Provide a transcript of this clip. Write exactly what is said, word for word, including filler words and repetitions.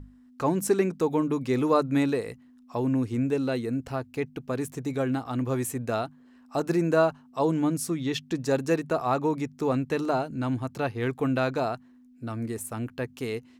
counselling ತಗೊಂಡು ಗೆಲುವಾದ್ಮೇಲೆ ಅವ್ನು ಹಿಂದೆಲ್ಲ ಎಂಥ ಕೆಟ್ಟ್ ಪರಿಸ್ಥಿತಿಗಳ್ನ ಅನ್ಭವಿಸಿದ್ದ, ಅದ್ರಿಂದ ಅವ್ನ್ ಮನ್ಸು ಎಷ್ಟ್ ಜರ್ಜರಿತ ಆಗೋಗಿತ್ತು ಅಂತೆಲ್ಲ ನಮ್ಹತ್ರ ಹೇಳ್ಕೊಂಡಾಗ ನಮ್ಗೆ ಸಂಕ್ಟಕ್ಕೆ